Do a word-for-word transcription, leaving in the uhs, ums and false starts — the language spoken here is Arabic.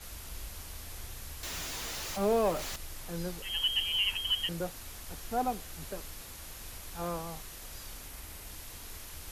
اه ان ده بس فعلا انت اه آه.